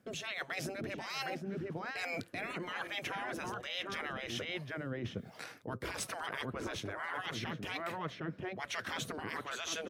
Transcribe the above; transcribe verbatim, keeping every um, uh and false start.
I'm showing you're bracing new people in. Bracing new people in. And internet marketing terms as lead generation. Lead generation. Or customer acquisition. Remember on Shark Tank? Remember on Shark Tank? What's your customer acquisition